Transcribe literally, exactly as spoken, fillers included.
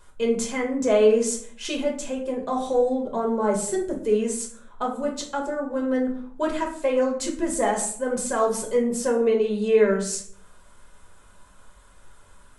In ten days, she had taken a hold on my sympathies of which other women would have failed to possess themselves in so many years.